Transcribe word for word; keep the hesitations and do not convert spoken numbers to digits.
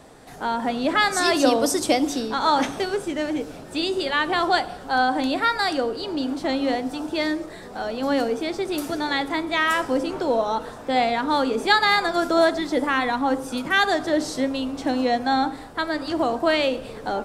呃，很遗憾呢，有不是全体。哦哦，对不起对不起，集体拉票会。呃，很遗憾呢，有一名成员今天呃因为有一些事情不能来参加佛心朵，对，然后也希望大家能够多多支持他。然后其他的这十名成员呢，他们一会儿会呃。